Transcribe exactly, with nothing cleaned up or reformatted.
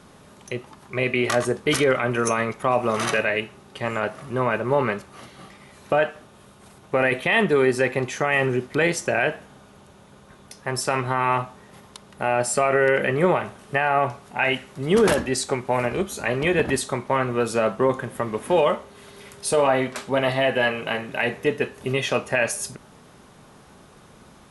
it maybe has a bigger underlying problem that I cannot know at the moment. But what I can do is I can try and replace that and somehow uh, solder a new one. Now I knew that this component, oops, I knew that this component was uh, broken from before, so I went ahead and, and I did the initial tests.